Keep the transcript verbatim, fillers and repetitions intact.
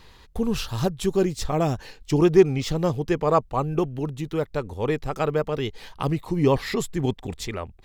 কোনও সাহায্যকারী ছাড়া চোরেদের নিশানা হতে পারা পাণ্ডববর্জিত একটা ঘরে থাকার ব্যাপারে আমি খুবই অস্বস্তি বোধ করছিলাম।